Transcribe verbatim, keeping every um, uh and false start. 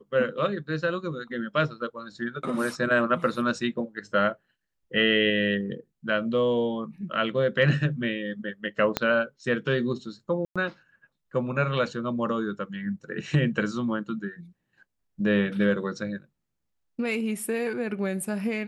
Pero, oye, pues es algo que, me que me pasa, o sea, cuando estoy viendo como una escena de una persona así como que está eh, dando algo de pena, me, me, me causa cierto disgusto. Es como una, como una relación amor-odio también entre, entre esos momentos de, de, de vergüenza ajena. Me dijiste vergüenza ajena